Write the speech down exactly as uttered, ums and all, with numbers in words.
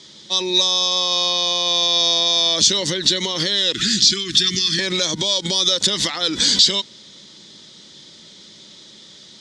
الله، شوف الجماهير، شوف جماهير الأحباب ماذا تفعل، شوف